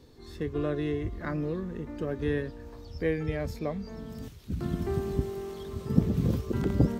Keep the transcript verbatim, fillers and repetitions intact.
সেগুলারই আঙুর একটু আগে পেড়ে নিয়ে আসলাম।